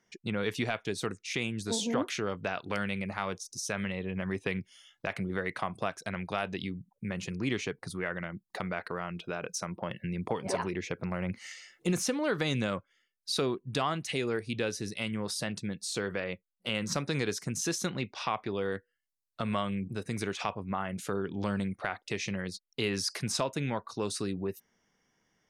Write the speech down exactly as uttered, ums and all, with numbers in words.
you know, if you have to sort of change the mm-hmm. structure of that learning and how it's disseminated and everything, that can be very complex. And I'm glad that you mentioned leadership, because we are going to come back around to that at some point, and the importance yeah. of leadership and learning. In a similar vein, though, so Don Taylor, he does his annual sentiment survey, and something that is consistently popular among the things that are top of mind for learning practitioners is consulting more closely with